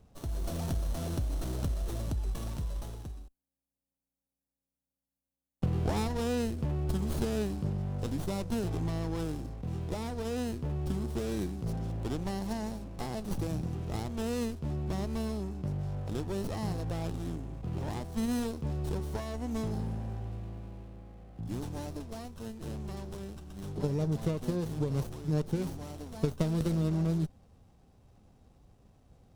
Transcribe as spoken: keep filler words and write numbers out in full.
One way, two days, at least I do it my way. One way, two days, but in my heart I understand. I made my move, and it was all about you. Oh, I feel so far removed. You are the one thing in my way. Hola muchachos, buenas noches. Estamos de nuevo en una